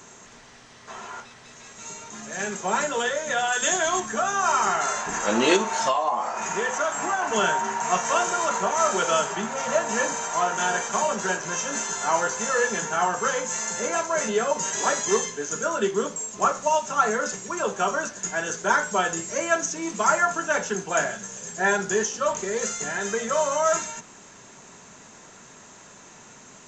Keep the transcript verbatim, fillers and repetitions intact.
And finally, a new car. A new car. It's a Gremlin. A fun little car with a V eight engine, automatic column transmission, power steering and power brakes, A M radio, light group, visibility group, white wall tires, wheel covers, and is backed by the A M C Buyer Protection Plan. And this showcase can be yours